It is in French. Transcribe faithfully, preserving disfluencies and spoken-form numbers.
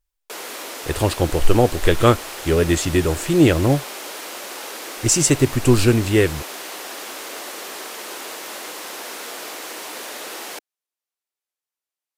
Étrange comportement pour quelqu'un qui aurait décidé d'en finir, non? Et si c'était plutôt Geneviève?